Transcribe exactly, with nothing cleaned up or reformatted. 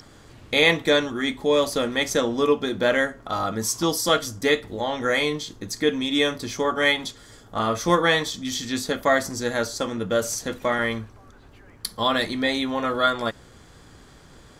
and gun recoil, so it makes it a little bit better. Um, it still sucks dick long range. It's good medium to short range. Uh, short range, you should just hip fire since it has some of the best hip firing on it. You may want to run like